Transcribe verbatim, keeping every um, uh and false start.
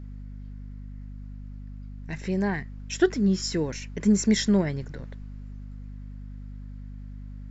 афина что ты несешь это не смешной анекдот